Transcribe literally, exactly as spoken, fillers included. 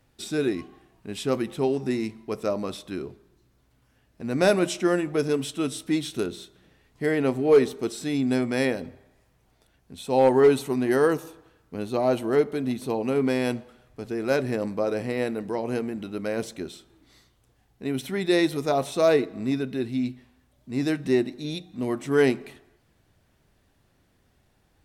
city, and it shall be told thee what thou must do. And the men which journeyed with him stood speechless, hearing a voice, but seeing no man. And Saul arose from the earth. When his eyes were opened, he saw no man, but they led him by the hand and brought him into Damascus. And he was three days without sight, and neither did he, neither did eat nor drink.